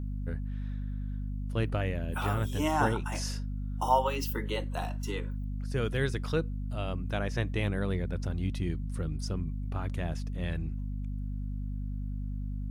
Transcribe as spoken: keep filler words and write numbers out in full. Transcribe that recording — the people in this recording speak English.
played by uh, Jonathan oh, yeah. Frakes. I always forget that too. So there's a clip um, that I sent Dan earlier that's on YouTube from some podcast, and